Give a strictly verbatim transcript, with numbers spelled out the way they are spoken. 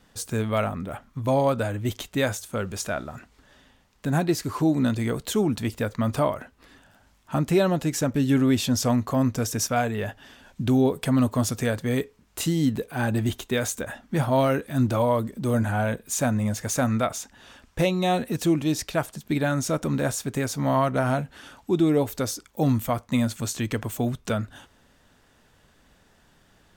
till varandra. Vad är viktigast för beställaren? Den här diskussionen tycker jag är otroligt viktig att man tar. Hanterar man till exempel Eurovision Song Contest i Sverige, då kan man nog konstatera att vi, tid är det viktigaste. Vi har en dag då den här sändningen ska sändas. Pengar är troligtvis kraftigt begränsat om det är S V T som har det här, och då är det oftast omfattningen som får stryka på foten.